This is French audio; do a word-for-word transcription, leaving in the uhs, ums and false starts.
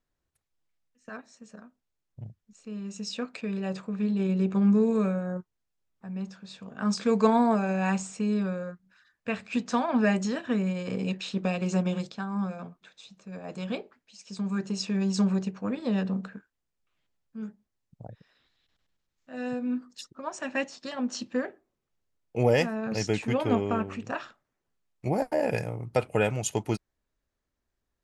C'est ça, c'est ça. C'est c'est sûr qu'il a trouvé les, les bons mots euh, à mettre sur un slogan euh, assez euh, percutant, on va dire. Et, et puis bah, les Américains euh, ont tout de suite euh, adhéré, puisqu'ils ont voté sur- ils ont voté pour lui. euh, donc, euh, mm. Euh, je commence à fatiguer un petit peu. Ouais, Euh, et Si bah tu veux, écoute, on en reparle euh, plus tard. ouais, euh, pas de problème, on se repose.